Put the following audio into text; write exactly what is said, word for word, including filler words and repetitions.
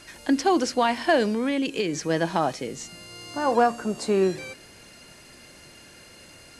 and told us why home really is where the heart is. Well, welcome to